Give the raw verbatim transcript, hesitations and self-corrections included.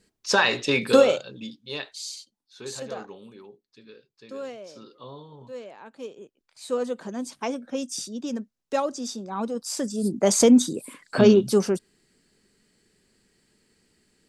在这个里面，所以它叫溶流，这个这个字哦。对，而可以说就可能还是可以起一定的标记性，然后就刺激你的身体，可以就是。嗯